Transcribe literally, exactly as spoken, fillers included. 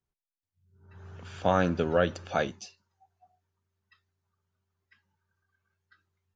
Find the right fight.